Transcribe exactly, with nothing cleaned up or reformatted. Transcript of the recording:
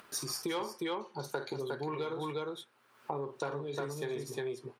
existió, existió hasta que hasta los búlgaros, búlgaros adoptaron el cristianismo. cristianismo.